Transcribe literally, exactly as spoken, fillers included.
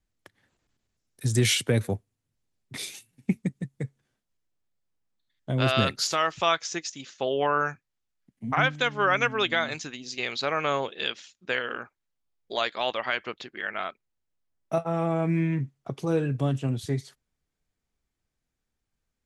It's disrespectful. uh, Star Fox sixty-four. I've never, I never really got into these games. I don't know if they're like all they're hyped up to be or not. Um, I played it a bunch on the sixty.